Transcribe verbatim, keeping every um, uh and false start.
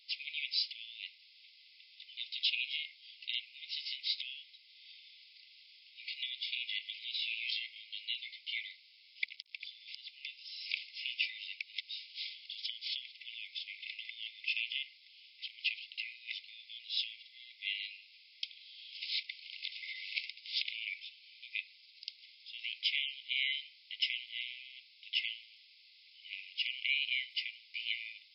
It's when you install it, you don't have to change it. Okay, once it's installed, you cannot change it unless you use it on another computer. So that's one of the features it was. It's on software lock, so you can no longer change it. So what you have to do is go on the software and settings. Okay. So the channel and the channel A, the channel, uh, channel A and channel D M